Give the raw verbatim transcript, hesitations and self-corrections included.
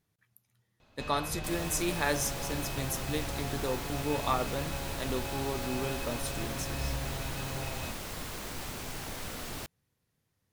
The constituency has since been split into the Opuwo-Urban and Opuwo-Rural constituencies.